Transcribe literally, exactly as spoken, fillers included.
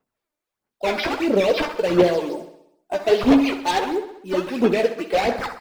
Com tot error, traieu-lo, afegiu-hi all i el julivert picat